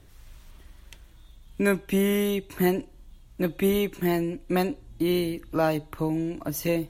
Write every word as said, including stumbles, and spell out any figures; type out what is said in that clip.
Nupi hmanh manh i Laiphung a si.